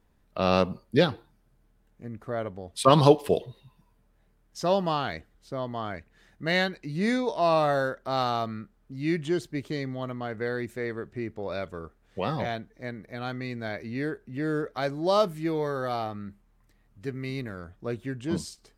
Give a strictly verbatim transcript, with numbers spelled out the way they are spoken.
uh, yeah. Incredible. So I'm hopeful. So am I. So am I. Man, you are, um, you just became one of my very favorite people ever. Wow. And, and, and I mean that you're, you're, I love your, um, demeanor. Like you're just,